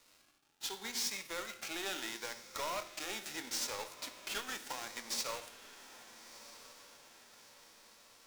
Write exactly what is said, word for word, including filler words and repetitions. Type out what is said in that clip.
So we see very clearly that God gave himself to purify himself